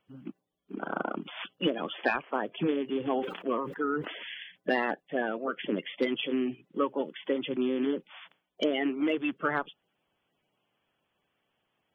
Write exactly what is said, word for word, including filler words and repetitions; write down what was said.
um, you know, staffed by a community health worker that uh, works in extension, local extension units, and maybe perhaps